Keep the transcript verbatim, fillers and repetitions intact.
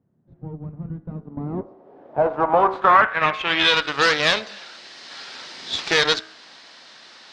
For one hundred thousand miles. Has remote start, and I'll show you that at the very end. Okay, let's